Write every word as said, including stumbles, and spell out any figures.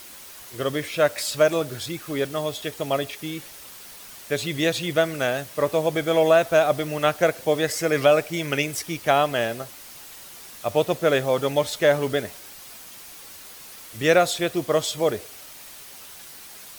Kdo by však svedl k hříchu jednoho z těchto maličkých, kteří věří ve mne, pro toho by bylo lépe, aby mu na krk pověsili velký mlýnský kámen a potopili ho do mořské hlubiny. Věra světu pro svody.